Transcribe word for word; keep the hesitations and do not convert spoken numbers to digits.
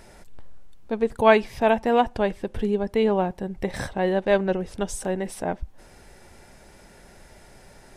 Fe fydd gwaith ar adeiladwaith y prif adeilad yn dechrau o fewn yr wythnosau nesaf.